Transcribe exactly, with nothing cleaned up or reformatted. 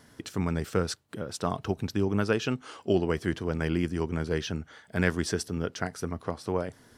from when they first uh, start talking to the organization all the way through to when they leave the organization, and every system that tracks them across the way.